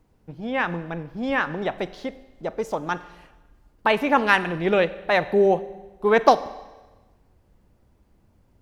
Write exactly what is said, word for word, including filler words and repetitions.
เฮี้ยมึงมันเฮี้ยมึงอย่าไปคิดอย่าไปสนมันไปที่ทำงานมันเดี๋ยวนี้เลยไปกับกูกูไปตบ